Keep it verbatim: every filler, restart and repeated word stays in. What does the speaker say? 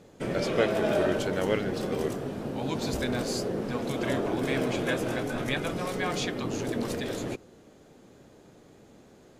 Aspektų, kurių čia nevardinsiu dabar. O Lupsis tai nes dėl tų trijų pralaimėjimų šilės, kad namie dar nelaimėjo, šiaip toks žaidimo stilius.